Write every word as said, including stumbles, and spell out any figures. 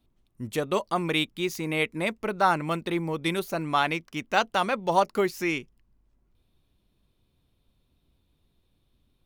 ਜਦੋਂ ਅਮਰੀਕੀ ਸੀਨੇਟ ਨੇ ਪ੍ਰਧਾਨ ਮੰਤਰੀ ਮੋਦੀ ਨੂੰ ਸਨਮਾਨਿਤ ਕੀਤਾ ਤਾਂ ਮੈਂ ਬਹੁਤ ਖੁਸ਼ ਸੀ।